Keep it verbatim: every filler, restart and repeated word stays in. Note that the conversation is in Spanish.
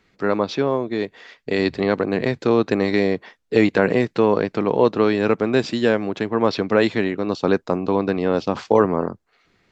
programación, que eh, tenés que aprender esto, tenés que evitar esto, esto, lo otro, y de repente sí ya hay mucha información para digerir cuando sale tanto contenido de esa forma, ¿no?